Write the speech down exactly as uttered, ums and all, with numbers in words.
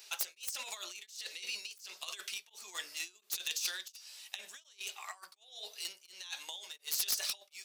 uh, to meet some of our leadership, maybe meet some other people who are new to the church. And really, our goal in, in that moment is just to help you